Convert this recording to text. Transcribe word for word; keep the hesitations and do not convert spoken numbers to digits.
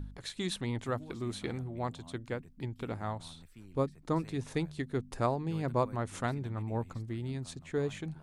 Excuse me, interrupted Lucien, who wanted to get into the house. But don't you think you could tell me about my friend in a more convenient situation?